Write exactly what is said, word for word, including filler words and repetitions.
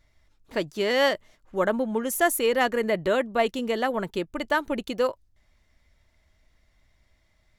ஐயே, உடம்பு முழுசா சேராகுற இந்த டர்ட் பைக்கிங் எல்லாம் உனக்கு எப்படித்தான் பிடிக்குதோ?